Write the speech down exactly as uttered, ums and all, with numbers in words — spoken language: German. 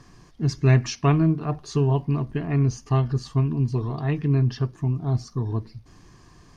Es bleibt spannend abzuwarten, ob wir eines Tages von unserer eigenen Schöpfung ausgerottet